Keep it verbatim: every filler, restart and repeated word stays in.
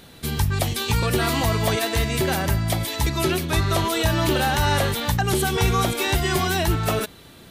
Y con amor voy a dedicar, y con respeto voy a nombrar a los amigos que llevo dentro.